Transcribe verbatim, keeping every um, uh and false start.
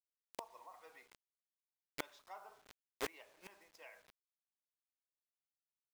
تفضل مرحبا بك. ماكش قادر ريح في النادي نتاعك.